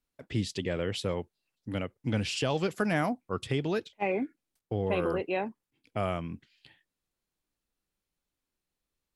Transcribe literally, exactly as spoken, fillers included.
piece together. So I'm gonna I'm gonna shelve it for now, or table it. Okay. Or table it, yeah. Um.